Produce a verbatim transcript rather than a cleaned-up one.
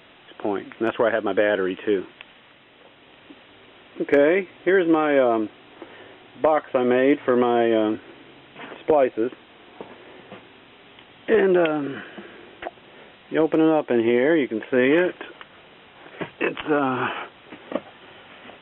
point. And that's where I have my battery too. Okay, here's my um, box I made for my um, splices. And um, you open it up in here, you can see it. It's uh,